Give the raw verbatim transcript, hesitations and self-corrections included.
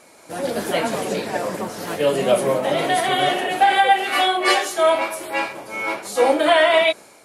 Wil hij daarvoor?